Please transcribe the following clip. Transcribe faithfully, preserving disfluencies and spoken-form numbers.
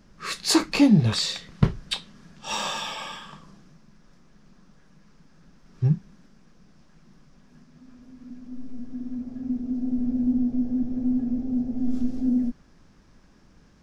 ふざけんなし。はぁ。ん？